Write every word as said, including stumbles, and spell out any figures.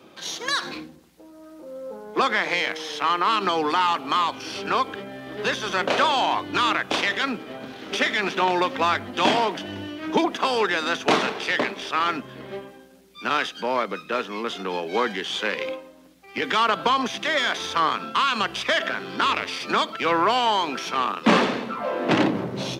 Snook! Look at here, son. I'm no loudmouth snook. This is a dog, not a chicken. Chickens don't look like dogs. Who told you this was a chicken, son? Nice boy, but doesn't listen to a word you say. You got a bum steer, son. I'm a chicken, not a snook. You're wrong, son.